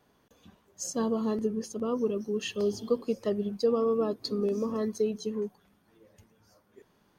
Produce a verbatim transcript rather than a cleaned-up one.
Si abahanzi gusa baburaga ubushobozi bwo kwitabira ibyo baba batumiwemo hanze y'igihugu.